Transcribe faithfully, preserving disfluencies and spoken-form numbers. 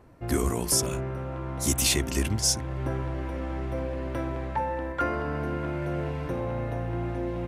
Gör olsa yetişebilir misin?